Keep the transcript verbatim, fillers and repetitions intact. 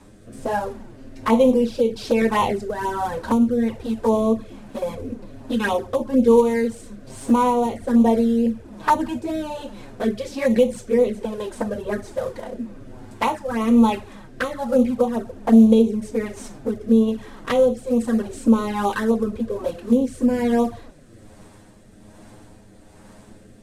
So I think we should share that as well, and compliment people, and, you know, open doors, smile at somebody, have a good day. Like, just your good spirit is going to make somebody else feel good. That's where I'm like, I love when people have amazing spirits with me. I love seeing somebody smile. I love when people make me smile.